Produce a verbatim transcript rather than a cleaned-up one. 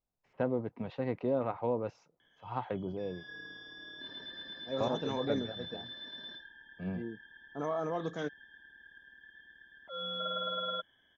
سببت مشاكل كده، راح هو بس صحح الجزئيه دي. ايوه صراحه هو جامد في الحته دي. امم انا انا برضو كان